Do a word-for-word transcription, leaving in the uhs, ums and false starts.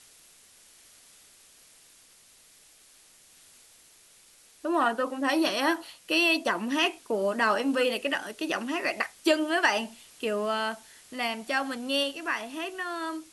Đúng rồi, tôi cũng thấy vậy á. Cái giọng hát của đầu em vê này, cái đợi cái giọng hát là đặc trưng á bạn, kiểu ờ, làm cho mình nghe cái bài hát nó